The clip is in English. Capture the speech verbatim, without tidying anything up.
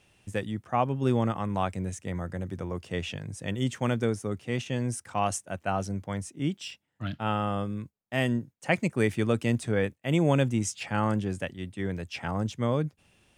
that you probably want to unlock in this game are going to be the locations, and each one of those locations cost a thousand points each. Right. Um, and technically, if you look into it, any one of these challenges that you do in the challenge mode